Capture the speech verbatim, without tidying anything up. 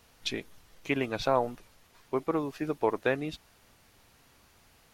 Killing a Sound fue producido por Dennis